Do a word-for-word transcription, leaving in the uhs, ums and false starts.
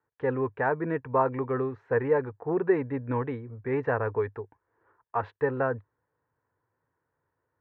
ಕೆಲವು ಕ್ಯಾಬಿನೆಟ್ ಬಾಗ್ಲುಗಳು ಸರಿಯಾಗಿ ಕೂರ್ದೇ ಇದ್ದಿದ್ ನೋಡಿ ಬೇಜಾರಾಗೋಯ್ತು. ಅಷ್ಟೆಲ್ಲ